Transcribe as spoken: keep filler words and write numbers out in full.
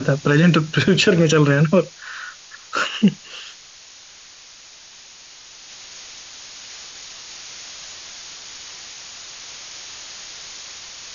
था, present future में चल रहे हैं ना।